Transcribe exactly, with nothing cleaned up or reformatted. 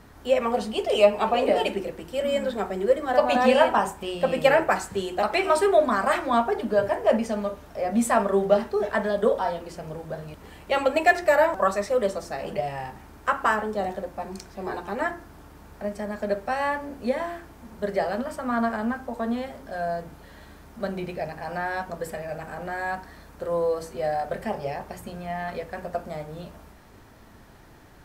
Ya emang harus gitu ya, ngapain iya. juga dipikir-pikirin, hmm. terus ngapain juga dimarah-marahin. Kepikiran pasti. Kepikiran pasti. Tapi, tapi maksudnya mau marah, mau apa juga kan nggak bisa ya bisa merubah tuh adalah doa yang bisa merubah gitu. Yang penting kan sekarang prosesnya udah selesai. Udah. Apa rencana ke depan sama anak-anak? Rencana ke depan ya berjalan lah sama anak-anak pokoknya uh, mendidik anak-anak, ngebesarin anak-anak, terus ya berkarya pastinya ya kan tetap nyanyi.